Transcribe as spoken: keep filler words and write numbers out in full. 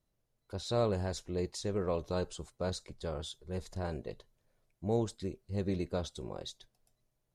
Casale has played several types of bass guitars left-handed, mostly heavily customized.